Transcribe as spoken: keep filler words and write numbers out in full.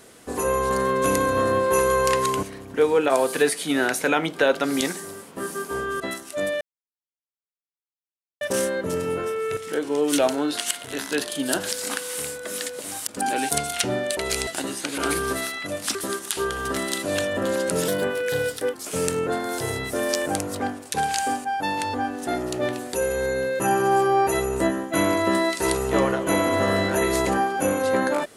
Luego la otra esquina hasta la mitad también. Luego doblamos esta esquina. Dale. Ahí está grabando. Y ahora vamos a doblar esto hacia acá.